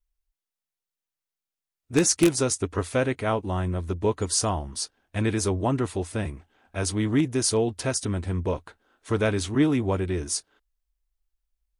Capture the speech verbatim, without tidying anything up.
This gives us the prophetic outline of the book of Psalms, and it is a wonderful thing, as we read this Old Testament hymn book, for that is really what it is,